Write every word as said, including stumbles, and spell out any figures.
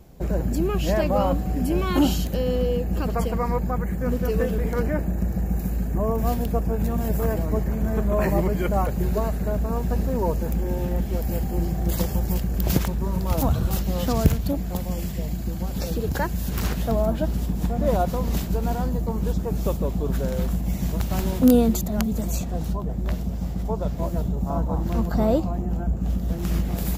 Gdzie masz nie, tego? Ma. Gdzie masz yy, kapcie? To tam ma być w tym środzie? No mamy zapewnione, że jak wchodzimy, no ma być tak, kiełbaska, to tak było też, jak jak byliśmy, to to normalne. Przełożę tu? Kilka? Przełożę? Nie, a to generalnie tą dyszkę co to, kurde? Nie wiem, czy tam widać. Podaż, podaż. Okej.